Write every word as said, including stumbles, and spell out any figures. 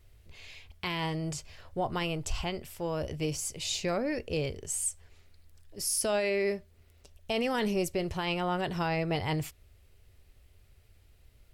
and what my intent for this show is. So anyone who's been playing along at home and, and